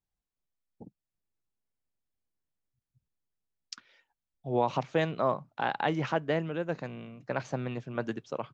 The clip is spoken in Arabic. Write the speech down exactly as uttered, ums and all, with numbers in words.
هو حرفيا اه اي حد علم رياضه كان كان احسن مني في الماده دي بصراحه.